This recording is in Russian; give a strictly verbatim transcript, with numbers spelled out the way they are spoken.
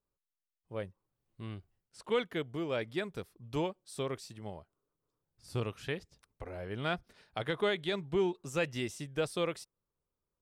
Вань, mm. сколько было агентов до сорок седьмого? сорок шесть? Правильно. А какой агент был за десять до сорок седьмого?